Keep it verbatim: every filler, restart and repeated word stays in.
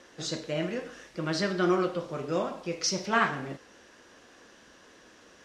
Το Σεπτέμβριο και μαζεύονταν όλο το χωριό και ξεφλάγανε.